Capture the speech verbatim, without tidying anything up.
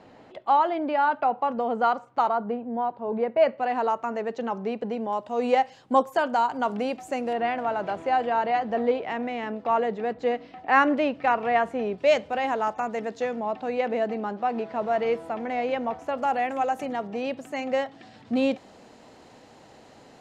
All India topper ਦੋ ਹਜ਼ਾਰ ਸਤਾਰਾਂ ਦੀ ਮੌਤ ਹੋ ਗਈ ਹੈ। ਭੇਦ ਭਰੇ ਹਾਲਾਤਾਂ ਦੇ ਵਿੱਚ ਨਵਦੀਪ ਦੀ ਮੌਤ ਹੋਈ ਹੈ। ਮੁਕਤਸਰ ਦਾ ਨਵਦੀਪ ਸਿੰਘ ਰਹਿਣ ਵਾਲਾ ਦੱਸਿਆ ਜਾ ਰਿਹਾ ਹੈ। Delhi M A M college ਵਿੱਚ ਐਮ ਡੀ ਕਰ ਰਿਹਾ ਸੀ। ਭੇਦ ਭਰੇ ਹਾਲਾਤਾਂ ਦੇ ਵਿੱਚ ਮੌਤ ਹੋਈ ਹੈ। ਬੇਹੱਦ ਹੀ ਮੰਦਭਾਗੀ ਖਬਰ ਇਹ ਸਾਹਮਣੇ ਆਈ ਹੈ। ਮੁਕਤਸਰ ਦਾ ਰਹਿਣ ਵਾਲਾ ਸੀ ਨਵਦੀਪ ਸਿੰਘ ਨੀਟ